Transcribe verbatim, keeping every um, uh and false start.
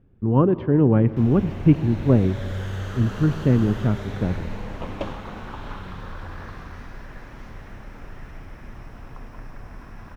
and want to turn away from what is taking place in First Samuel chapter seven.